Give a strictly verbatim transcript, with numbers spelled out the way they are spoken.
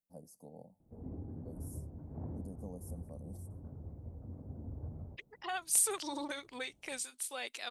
high school. It's ridiculous and funny. Absolutely, because it's like a